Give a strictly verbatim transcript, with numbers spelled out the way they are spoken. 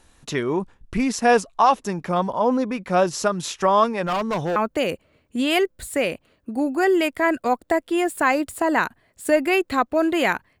Two, peace has often come only because some strong and on the whole ᱥᱟᱶᱛᱮ ᱭᱮᱞᱯ ᱥᱮ ᱜᱩᱜᱚᱞ ᱞᱮᱠᱟᱱ ᱚᱠᱛᱟᱠᱤᱭᱟᱹ ᱥᱟᱭᱤᱴ ᱥᱟᱞᱟᱜ ᱥᱟᱹᱜᱟᱹᱭ ᱛᱷᱟᱯᱚᱱ ᱨᱮᱭᱟᱜ